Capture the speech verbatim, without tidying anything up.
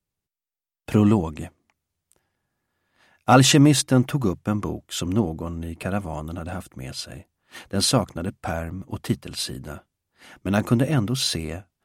Prolog. Alkemisten tog upp en bok som någon i karavanen hade haft med sig. Den saknade pärm och titelsida, men han kunde ändå se